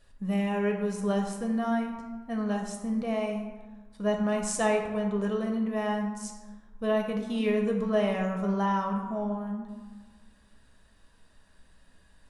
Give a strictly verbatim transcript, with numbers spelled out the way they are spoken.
There it was less than night and less than day, so that my sight went little in advance, but I could hear the blare of a loud horn.